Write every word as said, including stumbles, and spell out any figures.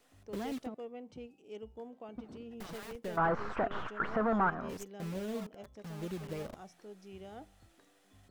তো চেষ্টা করবেন ঠিক এরকম কোয়ান্টিটি হিসেবে তরকারি করার জন্য দিয়ে দিলাম এক চা চামচ আস্ত জিরা,